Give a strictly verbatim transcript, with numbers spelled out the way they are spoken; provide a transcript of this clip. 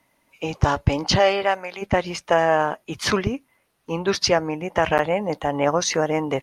Eta pentsaera militaristara itzuli, industria militarraren eta negozioaren defentsan.